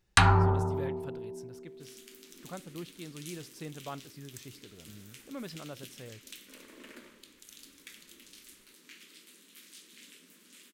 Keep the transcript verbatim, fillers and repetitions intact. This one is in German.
sodass die Welten verdreht sind. Das gibt es, du kannst da durchgehen, so jedes zehnte Band ist diese Geschichte drin. Mhm. Immer ein bisschen anders erzählt.